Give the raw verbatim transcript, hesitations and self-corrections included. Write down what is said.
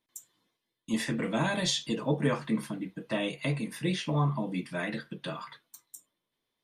Yn febrewaris is de oprjochting fan dy partij ek yn Fryslân al wiidweidich betocht.